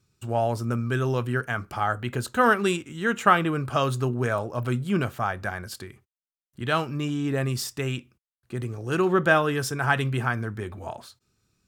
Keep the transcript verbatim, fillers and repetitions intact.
walls in the middle of your empire because currently you're trying to impose the will of a unified dynasty. You don't need any state getting a little rebellious and hiding behind their big walls.